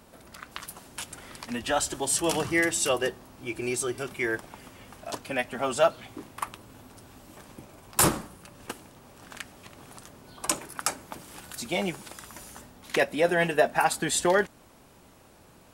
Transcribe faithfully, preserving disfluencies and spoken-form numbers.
An adjustable swivel here so that you can easily hook your uh, connector hose up. So again, you've got the other end of that pass-through storage.